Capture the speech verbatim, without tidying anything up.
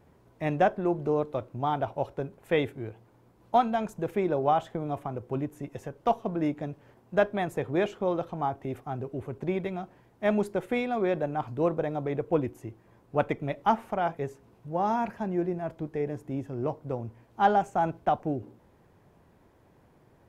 En dat loopt door tot maandagochtend vijf uur. Ondanks de vele waarschuwingen van de politie is het toch gebleken dat men zich weer schuldig gemaakt heeft aan de overtredingen en moesten velen weer de nacht doorbrengen bij de politie. Wat ik mij afvraag is, waar gaan jullie naartoe tijdens deze lockdown? Alasan tapu.